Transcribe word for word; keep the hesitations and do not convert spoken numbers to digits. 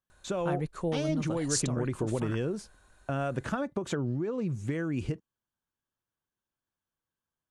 So I, recall I enjoy Rick and Morty for what fact. it is. Uh, the comic books are really very hit